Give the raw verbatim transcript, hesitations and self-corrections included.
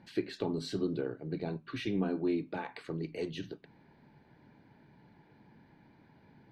fixed on the cylinder and began pushing my way back from the edge of the